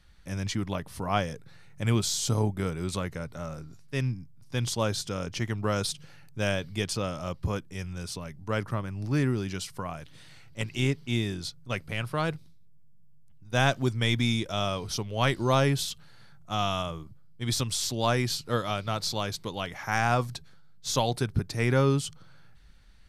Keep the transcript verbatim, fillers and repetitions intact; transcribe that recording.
and then she would like fry it, and it was so good. It was like a, a thin thin sliced uh, chicken breast that gets uh, uh, put in this like breadcrumb and literally just fried, and it is like pan fried. That with maybe uh, some white rice, uh, maybe some sliced or uh, not sliced, but like halved salted potatoes.